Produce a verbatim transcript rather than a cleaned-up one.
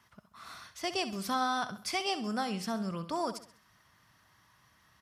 세계 무사, 세계 문화유산으로도